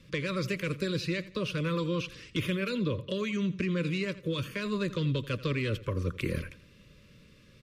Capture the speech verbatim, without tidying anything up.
pegadas de carteles y actos análogos y generando hoy un primer día cuajado de convocatorias por doquier.